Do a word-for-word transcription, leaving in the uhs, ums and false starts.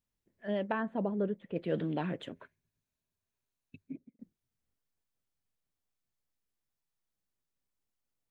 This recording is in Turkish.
Ee, ben sabahları tüketiyordum daha çok.